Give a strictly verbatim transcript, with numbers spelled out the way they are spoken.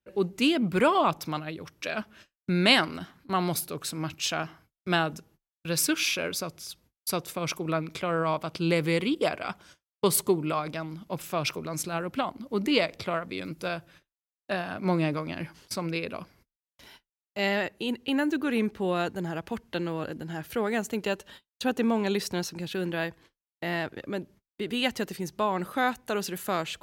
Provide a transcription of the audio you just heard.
Och det är bra att man har gjort det. Men man måste också matcha med resurser så att, så att förskolan klarar av att leverera på skollagen och förskolans läroplan. Och det klarar vi ju inte eh, många gånger som det är idag. Eh, in, innan du går in på den här rapporten och den här frågan så tänkte jag att jag tror att det är många lyssnare som kanske undrar, eh, men vi vet ju att det finns barnskötare och så är det